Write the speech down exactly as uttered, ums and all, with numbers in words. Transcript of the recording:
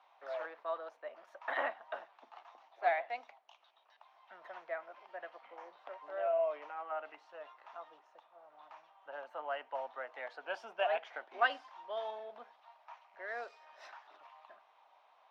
Right. Sorry with all those things. Sorry, I think I'm coming down with a bit of a cold. So no, you're not allowed to be sick. I'll be sick while I'm on it. There's the light bulb right there. So this is the light, extra piece. Light bulb. Groot.